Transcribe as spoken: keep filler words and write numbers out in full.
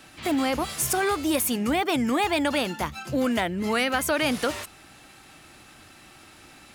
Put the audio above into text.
De nuevo, solo diecinueve mil novecientos noventa. Una nueva Sorento